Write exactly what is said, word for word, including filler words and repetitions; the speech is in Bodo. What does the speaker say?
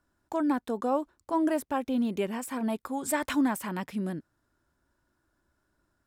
कर्नाटकआव कंग्रेस पार्टीनि देरहासारनायखौ जाथावना सानाखैमोन।